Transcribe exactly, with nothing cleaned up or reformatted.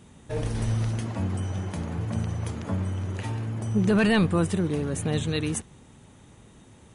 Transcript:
Dobar dan, pozdravljaju vas Snežana Ristić.